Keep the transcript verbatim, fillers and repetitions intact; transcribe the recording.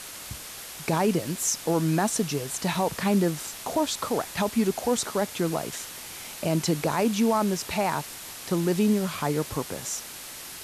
guidance or messages to help kind of course correct, help you to course correct your life and to guide you on this path to living your higher purpose.